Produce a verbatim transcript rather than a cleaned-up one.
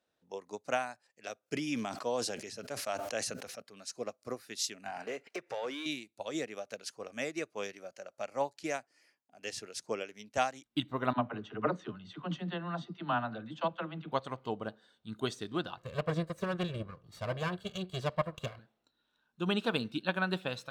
Borgo Pra, la prima cosa che è stata fatta è stata fatta una scuola professionale e poi, poi è arrivata la scuola media, poi è arrivata la parrocchia, adesso la scuola elementari. Il programma per le celebrazioni si concentra in una settimana dal diciotto al ventiquattro ottobre. In queste due date la presentazione del libro in Sala Bianchi e in chiesa parrocchiale. Domenica venti la grande festa